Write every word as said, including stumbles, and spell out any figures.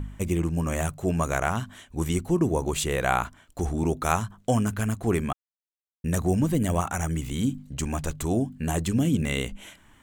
agĩrĩru mũno ya kumagara, gũthiĩ kũndũ gwa gũcera, kũhurũka, ona kana kũrĩma. Naguo mũthenya wa aramithi, Jumatatũ na Jumaine,